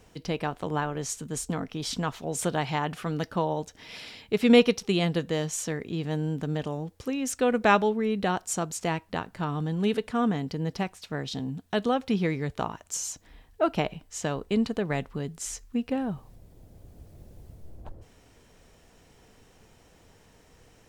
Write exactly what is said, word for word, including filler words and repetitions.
to take out the loudest of the snorky snuffles that I had from the cold. If you make it to the end of this, or even the middle, please go to babbleread dot substack dot com and leave a comment in the text version. I'd love to hear your thoughts. Okay, so into the redwoods we go.